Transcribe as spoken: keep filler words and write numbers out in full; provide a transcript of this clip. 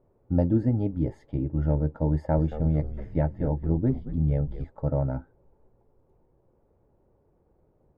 Meduzy niebieskie i różowe kołysały się jak kwiaty o grubych i miękkich koronach.